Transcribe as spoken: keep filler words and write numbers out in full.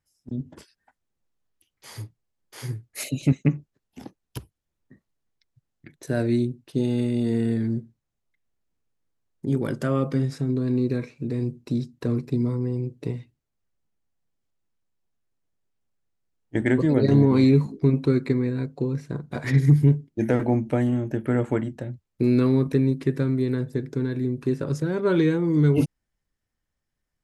Sabí que igual estaba pensando en ir al dentista últimamente. Yo creo que igual Podríamos debería. ir juntos de que me da cosa. Yo te acompaño, te espero afuera. No tenés que también hacerte una limpieza. O sea, en realidad me gusta